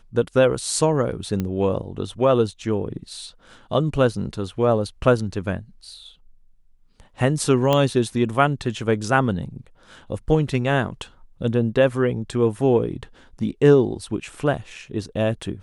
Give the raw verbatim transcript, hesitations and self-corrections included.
that there are sorrows in the world as well as joys, unpleasant as well as pleasant events. Hence arises the advantage of examining, of pointing out, and endeavouring to avoid the ills which flesh is heir to.